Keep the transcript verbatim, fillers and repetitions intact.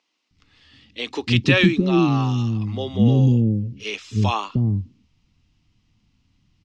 E ko ki te au i ngā momo e whā.